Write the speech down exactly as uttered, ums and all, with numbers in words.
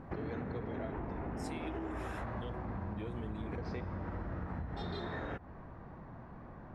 Tuvieron que operarte. Sí, no, Dios me libre. Sí.